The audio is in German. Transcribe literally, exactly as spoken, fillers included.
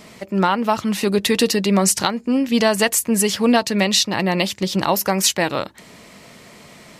Mahnwachen für getötete Demonstranten widersetzten sich hunderte Menschen einer nächtlichen Ausgangssperre.